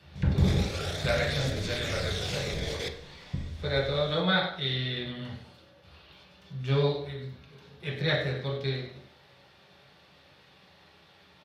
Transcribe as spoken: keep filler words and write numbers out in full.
la reacción necesaria para reemplazar el deporte. Fuera de toda broma, eh, yo entré a este deporte